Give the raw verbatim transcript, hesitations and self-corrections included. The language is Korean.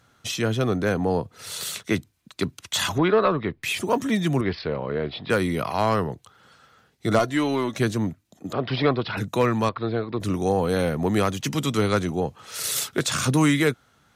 씨 하셨는데 뭐 이렇게, 이렇게 자고 일어나도 이렇게 피로가 풀리는지 모르겠어요. 예, 진짜 이게 아, 막 라디오 이렇게 좀 한 두 시간 더 잘 걸 막 그런 생각도 들고 예, 몸이 아주 찌뿌두두 해가지고 자도 이게